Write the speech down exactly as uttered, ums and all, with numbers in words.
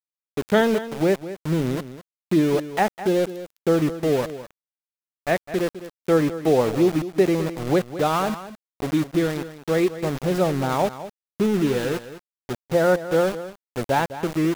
So turn with me to Exodus thirty-four. Exodus thirty-four. We'll be sitting with God. We'll be hearing straight from His own mouth who He is, His character, His attributes,